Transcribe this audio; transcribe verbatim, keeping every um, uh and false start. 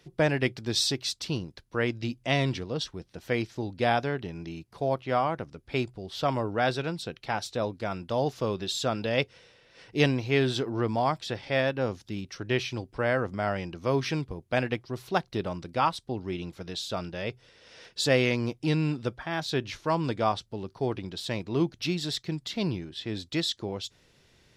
Benedict the sixteenth prayed the Angelus with the faithful gathered in the courtyard of the papal summer residence at Castel Gandolfo this Sunday. In his remarks ahead of the traditional prayer of Marian devotion, Pope Benedict reflected on the Gospel reading for this Sunday, saying, "In the passage from the Gospel according to Saint Luke, Jesus continues his discourse